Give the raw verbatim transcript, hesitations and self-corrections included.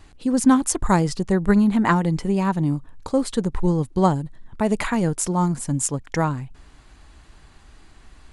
He was not surprised at their bringing him out into the avenue, close to the pool of blood, by the coyotes long since licked dry.